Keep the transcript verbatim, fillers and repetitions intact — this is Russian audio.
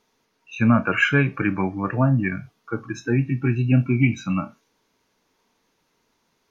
Сенатор Шей прибыл в Ирландию как представитель президента Вильсона.